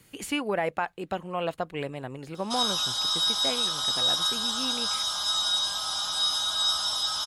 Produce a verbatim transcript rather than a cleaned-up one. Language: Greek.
Σίγουρα υπά, υπάρχουν όλα αυτά που λέμε, να μείνεις λίγο μόνος, να σκεφτείς τι θέλεις, να καταλάβεις τι έχει γίνει.